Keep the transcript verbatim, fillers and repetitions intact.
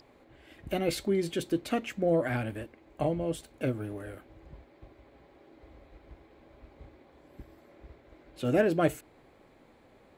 And I squeeze just a touch more out of it, almost everywhere. So that is my